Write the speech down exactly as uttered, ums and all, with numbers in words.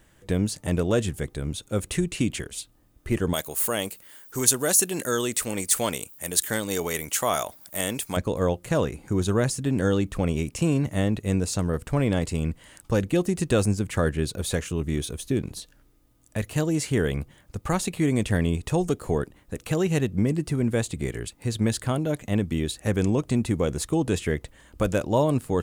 victims and alleged victims of two teachers, Peter Michael Frank, who was arrested in early twenty twenty and is currently awaiting trial, and Michael Earl Kelly, who was arrested in early twenty eighteen and, in the summer of twenty nineteen, pled guilty to dozens of charges of sexual abuse of students. At Kelly's hearing, the prosecuting attorney told the court that Kelly had admitted to investigators his misconduct and abuse had been looked into by the school district, but that law enforcement